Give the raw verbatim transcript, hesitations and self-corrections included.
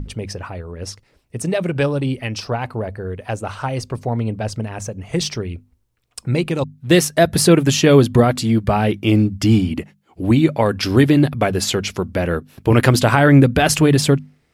which makes it higher risk, its inevitability and track record as the highest performing investment asset in history make it a... This episode of the show is brought to you by Indeed. We are driven by the search for better. But when it comes to hiring, the best way to search...